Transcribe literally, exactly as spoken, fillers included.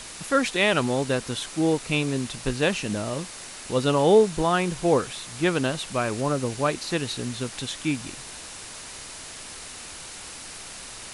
The first animal that the school came into possession of was an old blind horse given us by one of the white citizens of Tuskegee.